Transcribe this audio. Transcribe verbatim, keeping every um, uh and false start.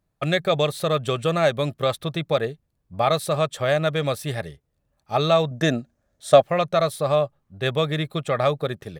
ଅନେକ ବର୍ଷର ଯୋଜନା ଏବଂ ପ୍ରସ୍ତୁତି ପରେ ବାରଶହ ଛୟାନବେ ମସିହାରେ ଆଲ୍ଲାଉଦ୍ଦିନ୍ ସଫଳତାର ସହ ଦେବଗିରିକୁ ଚଢ଼ାଉ କରିଥିଲେ ।